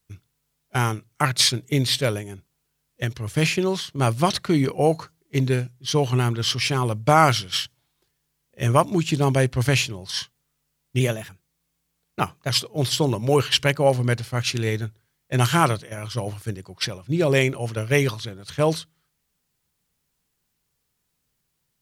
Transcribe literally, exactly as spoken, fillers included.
aan artsen, instellingen en professionals. Maar wat kun je ook in de zogenaamde sociale basis? En wat moet je dan bij professionals neerleggen? Nou, daar ontstond een mooi gesprek over met de fractieleden. En dan gaat het ergens over, vind ik ook zelf. Niet alleen over de regels en het geld.